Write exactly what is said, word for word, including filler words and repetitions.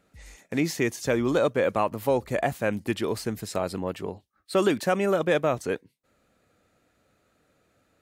And he's here to tell you a little bit about the Volca F M digital synthesizer module. So Luke, tell me a little bit about it.